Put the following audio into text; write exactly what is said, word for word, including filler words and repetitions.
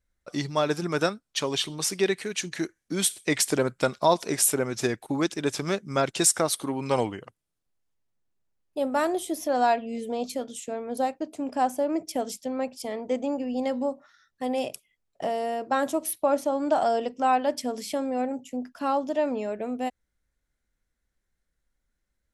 ihmal edilmeden çalışılması gerekiyor. Çünkü üst ekstremiteden alt ekstremiteye kuvvet iletimi merkez kas grubundan oluyor. Ya ben de şu sıralar yüzmeye çalışıyorum. Özellikle tüm kaslarımı çalıştırmak için. Yani dediğim gibi yine bu hani e, ben çok spor salonunda ağırlıklarla çalışamıyorum çünkü kaldıramıyorum ve